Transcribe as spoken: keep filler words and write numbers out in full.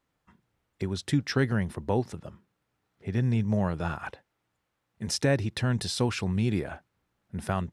It was too triggering for both of them. He didn't need more of that. Instead, he turned to social media and found